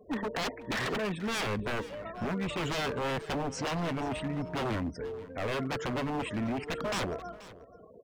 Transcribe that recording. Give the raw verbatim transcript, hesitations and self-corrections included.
Tak? Źle, źle, bo mówi się, że Fenicjanie wymyślili pieniądze, ale dlaczego wymyślili ich tak mało?